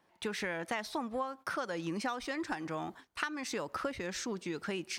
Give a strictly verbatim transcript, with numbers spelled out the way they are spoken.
就是在颂钵课的营销宣传中，他们是有科学数据可以